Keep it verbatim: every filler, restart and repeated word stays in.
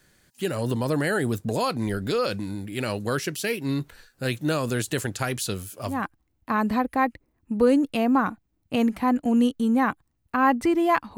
you know, the Mother Mary with blood and you're good and, you know, worship Satan. Like, no, there's different types of... of yeah. Aadhaar card bañ ema, enkhan uni iñak arji reyak